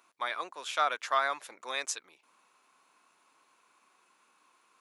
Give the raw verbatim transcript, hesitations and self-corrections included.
My uncle shot a triumphant glance at me.